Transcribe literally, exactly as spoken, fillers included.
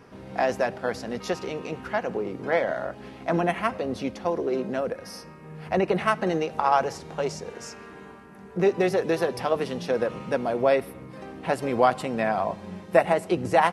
as that person. It's just in- incredibly rare. And when it happens, you totally notice. And it can happen in the oddest places. There's a, there's a television show that, that my wife has me watching now that has exactly